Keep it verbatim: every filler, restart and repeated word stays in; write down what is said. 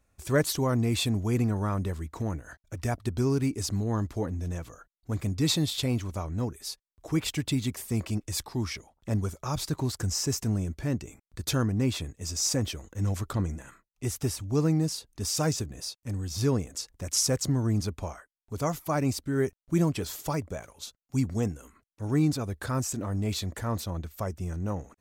threats to our nation waiting around every corner, adaptability is more important than ever. When conditions change without notice, quick strategic thinking is crucial. And with obstacles consistently impending, determination is essential in overcoming them. It's this willingness, decisiveness, and resilience that sets Marines apart. With our fighting spirit, we don't just fight battles, we win them. Marines are the constant our nation counts on to fight the unknown.